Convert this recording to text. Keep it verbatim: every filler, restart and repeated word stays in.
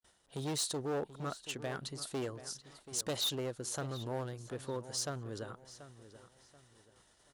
He used to walk much about his fields, especially of a summer morning before the sun was up.